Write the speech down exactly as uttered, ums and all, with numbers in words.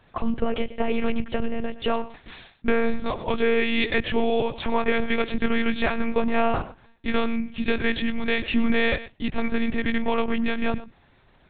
검토하겠다 이런 입장을 내놨죠. 네, 어제 이 애초 청와대 협의가 제대로 이루지 않은 거냐 이런 기자들의 질문에 기운에 이 당선인 대변인 뭐라고 했냐면